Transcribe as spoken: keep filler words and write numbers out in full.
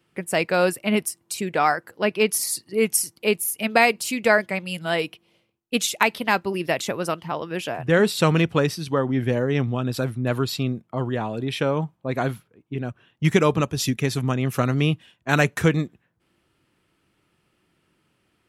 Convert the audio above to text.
Psychos, and it's too dark. Like it's it's it's and by too dark I mean like it's I cannot believe that shit was on television. There's so many places where we vary, and one is I've never seen a reality show. Like I've you know you could open up a suitcase of money in front of me and I couldn't